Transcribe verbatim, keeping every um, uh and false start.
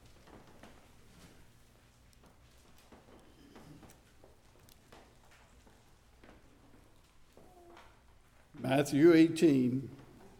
Matthew eighteen.